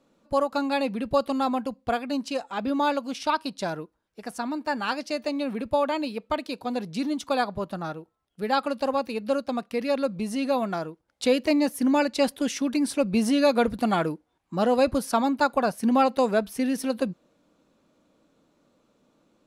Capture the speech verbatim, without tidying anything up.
పూర్వకంగానే విడిపోతున్నామంటూ ప్రకటించి అభిమానులకు షాక్ ఇచ్చారు. ఇక సమంత నాగచైతన్యం విడిపోవడాన్ని ఇప్పటికీ కొందరు జీర్ణించుకోలేకపోతున్నారు. విడాకుల తర్వాత ఇద్దరు తమ కెరియర్లో బిజీగా ఉన్నారు. చైతన్య సినిమాలు చేస్తూ షూటింగ్స్లో బిజీగా గడుపుతున్నాడు. మరోవైపు సమంత కూడా సినిమాలతో వెబ్ సిరీస్లతో